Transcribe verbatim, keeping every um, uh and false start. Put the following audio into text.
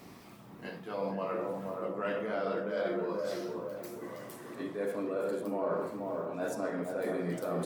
and tell them what a, a great guy their daddy was. He definitely left his mark, and that's not going to fade anytime